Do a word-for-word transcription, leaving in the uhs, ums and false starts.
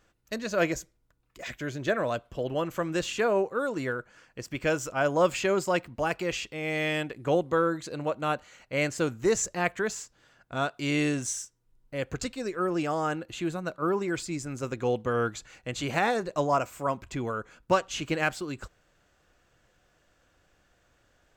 And just, I guess, actors in general. I pulled one from this show earlier. It's because I love shows like Blackish and Goldbergs and whatnot. And so this actress uh, is... And particularly early on, she was on the earlier seasons of the Goldbergs, and she had a lot of frump to her, but she can absolutely